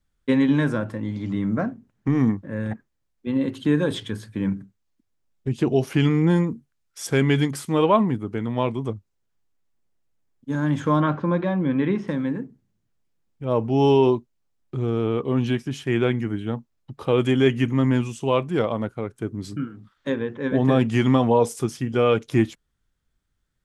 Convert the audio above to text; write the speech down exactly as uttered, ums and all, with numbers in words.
Geneline zaten ilgiliyim ben. Hmm. Ee, Beni etkiledi açıkçası film. Peki o filmin sevmediğin kısımları var mıydı? Benim vardı da. Yani şu an aklıma gelmiyor. Nereyi sevmedin? Ya bu e, öncelikle şeyden gireceğim. Bu kara deliğe girme mevzusu vardı ya ana karakterimizin. Hmm. Evet, evet, Ona evet. girme vasıtasıyla geç